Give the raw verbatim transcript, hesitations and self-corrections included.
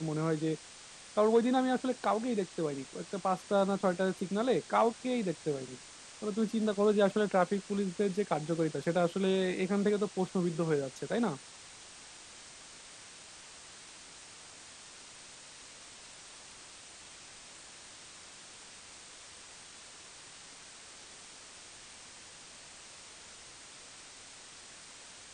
মনে হয় যে, কারণ ওই দিন আমি আসলে কাউকেই দেখতে পাইনি, একটা পাঁচটা না ছয়টা সিগনালে কাউকেই দেখতে পাইনি। তাহলে তুমি চিন্তা করো যে আসলে ট্রাফিক পুলিশদের যে কার্যকারিতা সেটা আসলে এখান থেকে তো প্রশ্নবিদ্ধ হয়ে যাচ্ছে, তাই না?